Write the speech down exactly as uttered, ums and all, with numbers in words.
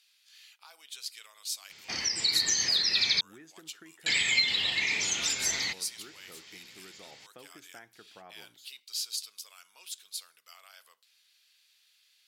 I would just get on a cycle. Wisdom Tree Coaching or group coaching to resolve focus factor problems. And keep the systems that I'm most concerned about. I have a